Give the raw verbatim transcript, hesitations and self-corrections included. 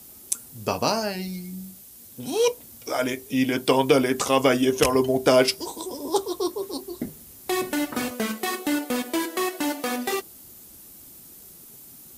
Bye bye. Allez, il est temps d'aller travailler, faire le montage.